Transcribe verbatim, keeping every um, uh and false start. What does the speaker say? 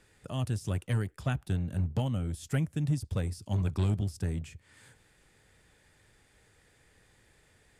Artists like Eric Clapton and Bono strengthened his place on the global stage.